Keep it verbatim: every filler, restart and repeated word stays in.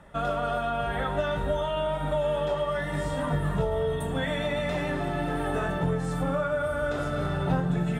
I am that one voice of cold wind that whispers and diffuses.